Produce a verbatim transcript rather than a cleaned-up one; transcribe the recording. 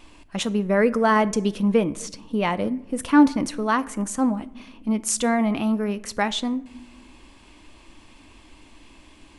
"I shall be very glad to be convinced," he added, his countenance relaxing somewhat in its stern and angry expression.